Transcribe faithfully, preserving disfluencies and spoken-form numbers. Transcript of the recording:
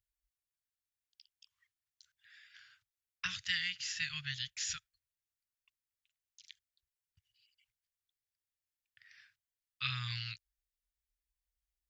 Astérix et Obélix. Euh,